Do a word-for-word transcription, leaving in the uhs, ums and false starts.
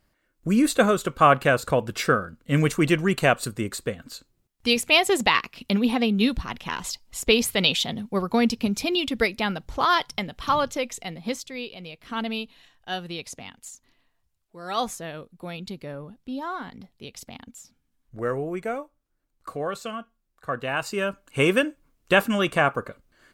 We used to host a podcast called The Churn, in which we did recaps of The Expanse. The Expanse is back, and we have a new podcast, Space the Nation, where we're going to continue to break down the plot and the politics and the history and the economy of The Expanse. We're also going to go beyond The Expanse. Where will we go? Coruscant? Cardassia? Haven? Definitely Caprica.